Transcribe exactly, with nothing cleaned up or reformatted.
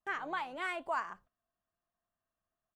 หาใหม่ง่ายกว่า